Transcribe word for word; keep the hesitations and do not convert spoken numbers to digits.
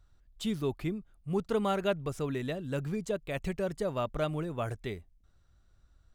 ची जोखीम मूत्रमार्गात बसवलेल्या लघवीच्या कॅथेटरच्या वापरामुळे वाढते.